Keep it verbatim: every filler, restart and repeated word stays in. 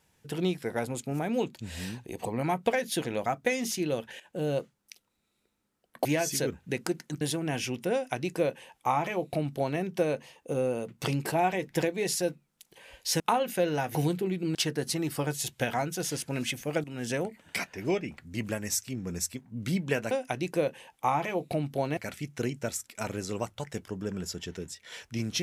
trânică, ca să nu spun mai mult. Uh-huh. E problema prețurilor, a pensiilor. Uh, viață, Sigur. decât Dumnezeu ne ajută, adică are o componentă uh, prin care trebuie să să altfel la cuvântul lui Dumnezeu, cetățenii fără speranță, să spunem, și fără Dumnezeu? Categoric. Biblia ne schimbă, ne schimbă. Biblia, dacă... Adică are o componentă... Că ar fi trăit, ar, ar rezolva toate problemele societății. Din ce